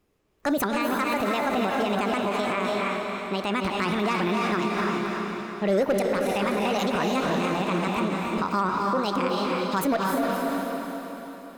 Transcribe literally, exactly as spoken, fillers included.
ก็มีสองทางนะครับก็ถึงแล้วก็เป็นบทเรียนในการตั้ง โอ เค อาร์ ในไตรมาสถัดไปให้มันยากกว่านั้นหน่อยหรือคุณจะปรับในไตรมาสนั้นได้เลยอันนี้ขออนุญาตทำงานเลยแล้วกันครับท่านผอ.ผู้อำนวยการหอสมุด